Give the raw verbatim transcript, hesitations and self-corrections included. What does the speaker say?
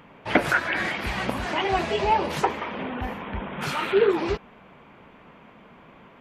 Dale, Martín,